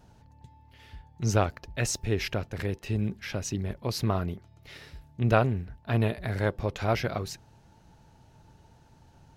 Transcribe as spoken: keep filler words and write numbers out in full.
sagt S P-Stadträtin Shazimeh Osmani. Dann eine Reportage aus